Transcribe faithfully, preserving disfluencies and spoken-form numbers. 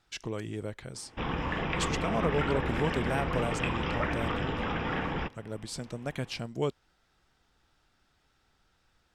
iskolai évekhez. És most nem arra gondolok, hogy volt egy lámpaláz nevű tantárgyunk, legalábbis szerintem neked sem volt.